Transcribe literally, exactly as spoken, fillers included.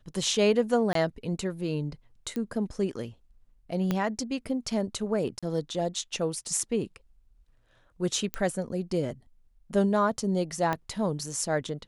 But the shade of the lamp intervened too completely, and he had to be content to wait till the judge chose to speak, which he presently did, though not in the exact tones the sergeant